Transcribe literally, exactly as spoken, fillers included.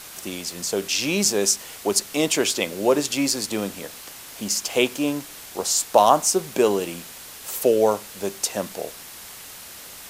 these. And so Jesus, what's interesting, what is Jesus doing here? He's taking responsibility for the temple.